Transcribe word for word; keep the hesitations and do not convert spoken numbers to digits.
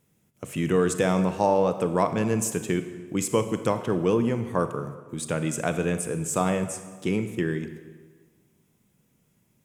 A few doors down the hall at the Rotman Institute, we spoke with Doctor William Harper, who studies evidence in science, game theory,